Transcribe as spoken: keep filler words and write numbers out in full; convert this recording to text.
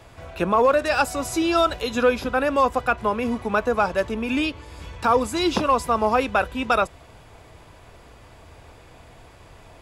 که موارد اساسی آن اجرای شدن موافقتنامه حکومت وحدت ملی توزیع شناسنامه‌های برقی بر